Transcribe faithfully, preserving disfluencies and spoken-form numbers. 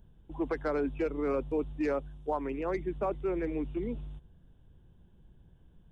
lucru pe care îl cer toți oamenii. Au existat nemulțumiți